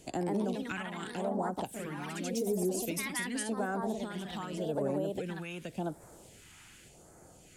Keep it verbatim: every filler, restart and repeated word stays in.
And, and you know, I don't want I don't want that for you. I want you to use Facebook and Instagram in a positive way, in a way that kind of